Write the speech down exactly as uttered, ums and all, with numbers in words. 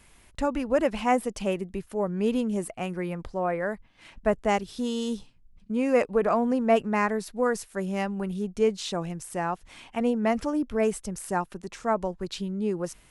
Toby would have hesitated before meeting his angry employer, but that he knew it would only make matters worse for him when he did show himself, and he mentally braced himself for the trouble which he knew was